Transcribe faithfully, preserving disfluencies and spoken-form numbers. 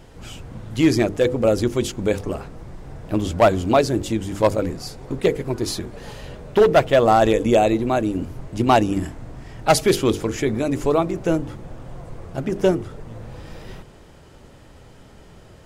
Dizem até que o Brasil foi descoberto lá. É um dos bairros mais antigos de Fortaleza. O que é que aconteceu? Toda aquela área ali, área de marinho, de marinha. As pessoas foram chegando e foram habitando. Habitando.